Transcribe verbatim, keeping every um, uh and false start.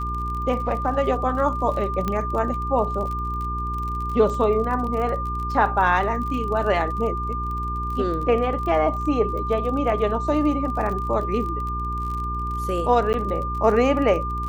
Después, cuando yo conozco el que es mi actual esposo, yo soy una mujer chapada a la antigua realmente. Y mm. tener que decirle, ya yo, mira, yo no soy virgen, para mí fue horrible. Sí. Horrible, horrible.